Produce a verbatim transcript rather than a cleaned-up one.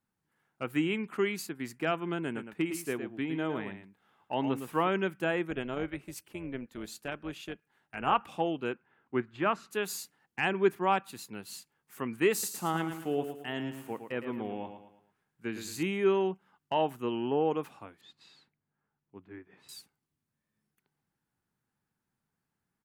Of the increase of his government and of peace there will be no end, on the throne of David and over his kingdom, to establish it and uphold it with justice and with righteousness from this time forth and forevermore. The zeal of the Lord of hosts will do this.